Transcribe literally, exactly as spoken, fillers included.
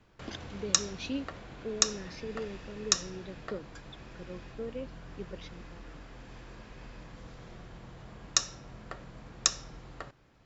Desde allí hubo una serie de cambios de directores, productores y presentadores.